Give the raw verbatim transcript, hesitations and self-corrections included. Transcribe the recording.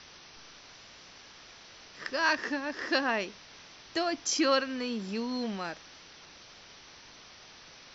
ха-ха-хай то черный юмор